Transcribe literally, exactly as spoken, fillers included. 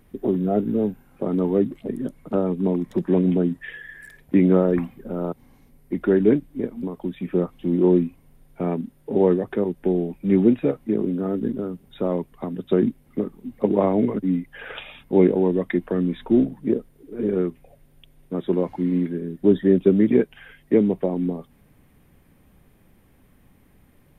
o ngana whanawai uh, mau tuplang mai i ngai uh, i Greyland, ia, ma kusi whaaktu i oi um, o ai raka o po New Windsor, ia o ngana uh, sa hamatai awaonga i oi o ai raka primary school, ia, ia, nga solo aku i le Wesley Intermediate, ia ma wha ma